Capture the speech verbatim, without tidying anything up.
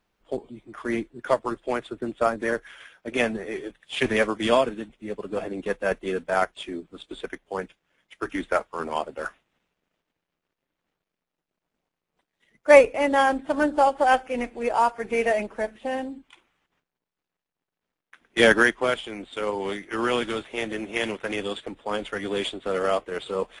you can create recovery points with inside there. Again, if, should they ever be audited, to be able to go ahead and get that data back to the specific point to produce that for an auditor. Great. And um, someone's also asking if we offer data encryption. Yeah, great question. So it really goes hand in hand with any of those compliance regulations that are out there. So